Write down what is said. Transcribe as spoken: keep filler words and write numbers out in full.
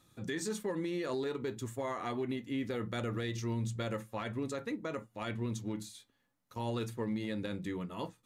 This is for me a little bit too far. I would need either better rage runes, better fight runes. I think better fight runes would call it for me and then do enough.